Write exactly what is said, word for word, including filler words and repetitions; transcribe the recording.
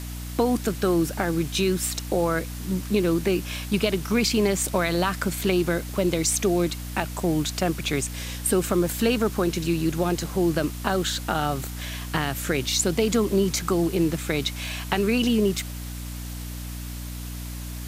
both of those are reduced, or, you know, they, you get a grittiness or a lack of flavour when they're stored at cold temperatures. So from a flavour point of view, you'd want to hold them out of uh, fridge. So they don't need to go in the fridge. And really you need to